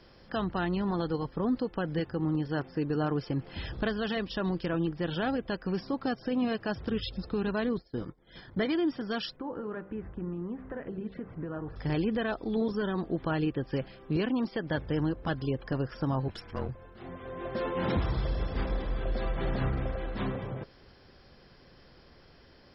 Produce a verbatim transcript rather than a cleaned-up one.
кампанію Маладога фронту па дэкамунізацыі Беларусі. Разважаем, чаму кіраўнік дзяржавы так высока ацэньвае кастрычніцкую рэвалюцыю. Даведаемся, за што еўрапейскі міністр лічыць беларускага лідара лузерам у палітыцы. Вернемся да тэмы падлеткавых самагубстваў.